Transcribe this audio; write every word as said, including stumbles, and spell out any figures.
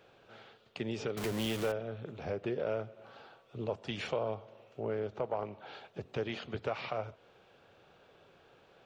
الكنيسة الجميلة الهادئة اللطيفة، وطبعا التاريخ بتاعها